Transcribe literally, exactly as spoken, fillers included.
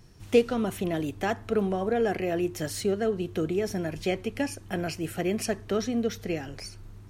Té com a finalitat promoure la realització d'auditories energètiques en els diferents sectors industrials.